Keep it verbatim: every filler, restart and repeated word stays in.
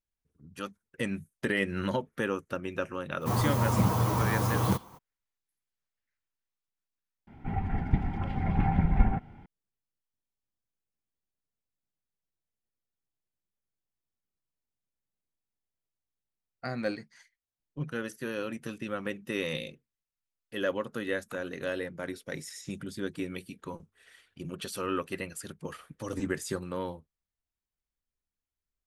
Yo entre no, pero también darlo en adopción, así podría ser. Ándale. Aunque ves que ahorita últimamente el aborto ya está legal en varios países, inclusive aquí en México, y muchos solo lo quieren hacer por, por diversión, ¿no?